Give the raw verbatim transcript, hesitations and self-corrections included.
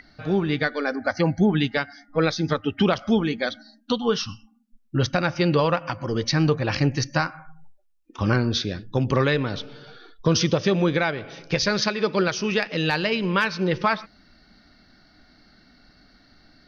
pública, con la educación pública, con las infraestructuras públicas. Todo eso lo están haciendo ahora aprovechando que la gente está con ansia, con problemas, con situación muy grave, que se han salido con la suya en la ley más nefasta.